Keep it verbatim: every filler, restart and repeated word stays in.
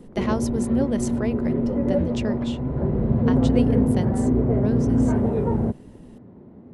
The house was no less fragrant than the church. After the incense, roses.